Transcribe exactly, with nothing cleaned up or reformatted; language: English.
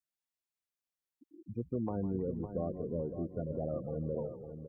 Just remind me of the thought that like we kind of got our own little